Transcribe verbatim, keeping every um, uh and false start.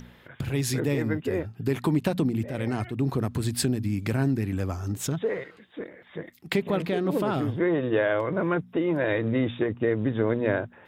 presidente perché, perché, del Comitato Militare eh, NATO, dunque una posizione di grande rilevanza, sì, sì, sì. che qualche anno fa si sveglia una mattina e dice che bisogna